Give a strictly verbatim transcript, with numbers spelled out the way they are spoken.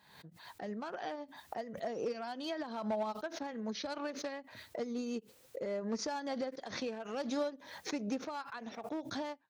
المرأة الإيرانية لها مواقفها المشرفة اللي مساندة أخيها الرجل في الدفاع عن حقوقها